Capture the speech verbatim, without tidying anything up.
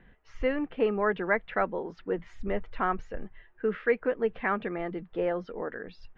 Soon came more direct troubles with Smith-Thompson, who frequently countermanded Gale's orders.